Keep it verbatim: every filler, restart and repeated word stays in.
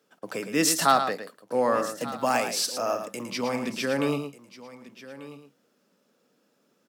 Okay, okay, this topic or advice of enjoying the journey